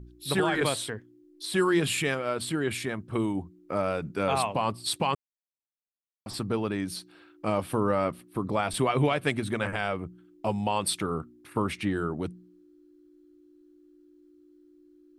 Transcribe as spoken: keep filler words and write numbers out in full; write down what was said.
The serious, Blockbuster. Serious, sham, uh, serious shampoo uh, uh, oh. spons- responsibilities uh, for uh, for Glass, who I, who I think is going to have a monster first year with